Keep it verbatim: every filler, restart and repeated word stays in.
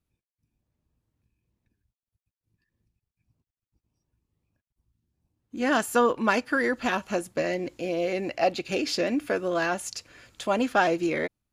Yeah, so my career path has been in education for the last twenty-five years.